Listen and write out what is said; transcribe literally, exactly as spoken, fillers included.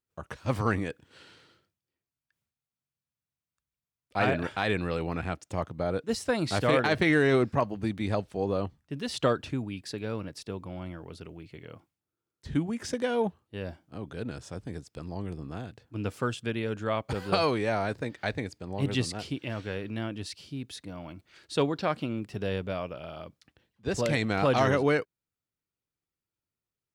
are covering it. I, I didn't. I didn't really want to have to talk about it. This thing started. I, fig- I figure it would probably be helpful, though. Did this start two weeks ago and it's still going, or was it a week ago? Two weeks ago? Yeah. Oh goodness, I think it's been longer than that. When the first video dropped of the. Oh yeah, I think I think it's been longer it just than that. Keep, okay, now it just keeps going. So we're talking today about. Uh, this ple- came out. All right, wait.